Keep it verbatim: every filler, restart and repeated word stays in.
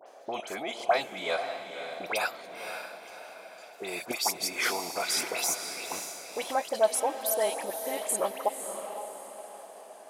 Und für mich ein Bier. Ja. Äh, wissen Sie schon, was Sie essen? Ich möchte das Rumpsteak mit Pilzen und Bock.